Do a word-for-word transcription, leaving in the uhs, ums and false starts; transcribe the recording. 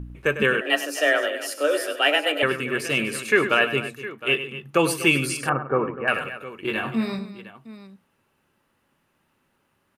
that they're necessarily exclusive. Like, I think everything you're saying is true, but I think it, it, those themes kind of go together, you know? Mm. You know? Mm.